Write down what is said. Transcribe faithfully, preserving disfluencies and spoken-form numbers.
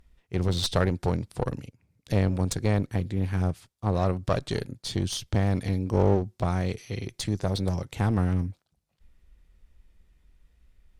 it was a starting point for me. And once again, I didn't have a lot of budget to spend and go buy a two thousand dollars camera.